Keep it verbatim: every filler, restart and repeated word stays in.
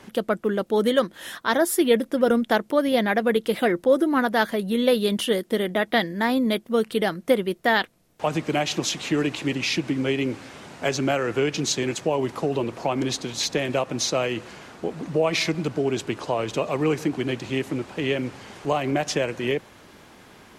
அறிவிக்கப்பட்டுள்ள போதிலும் அரசு எடுத்து வரும் தற்போதைய நடவடிக்கைகள் போதுமானதாக இல்லை என்று திரு டட்டன் நைன் நெட்வொர்க்கிடம் தெரிவித்தார். I think the National Security Committee should be meeting as a matter of urgency, and it's why we've called on the Prime Minister to stand up and say, why shouldn't the borders be closed? I really think we need to hear from the P M laying mats out at the airport.